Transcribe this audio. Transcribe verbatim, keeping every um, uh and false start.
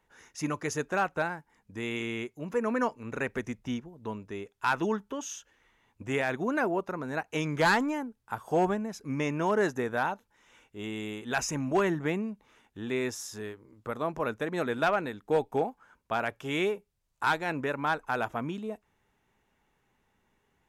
sino que se trata de un fenómeno repetitivo donde adultos de alguna u otra manera engañan a jóvenes menores de edad, eh, las envuelven, les, eh, perdón por el término, les lavan el coco para que hagan ver mal a la familia.